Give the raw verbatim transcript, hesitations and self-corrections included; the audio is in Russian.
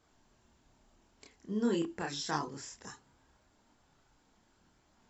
ну и пожалуйста